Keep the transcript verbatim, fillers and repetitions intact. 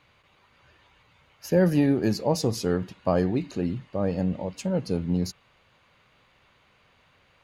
Fairview is also served bi-weekly by an alternative news.